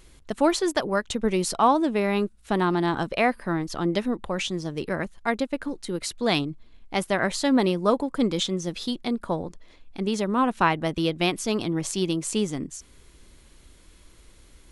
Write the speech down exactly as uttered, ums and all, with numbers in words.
The forces that work to produce all the varying phenomena of air currents on different portions of the Earth are difficult to explain, as there are so many local conditions of heat and cold, and these are modified by the advancing and receding seasons.